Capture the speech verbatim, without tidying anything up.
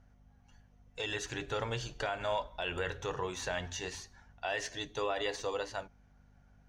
El escritor mexicano Alberto Ruy Sánchez ha escrito varias obras ambientadas en México.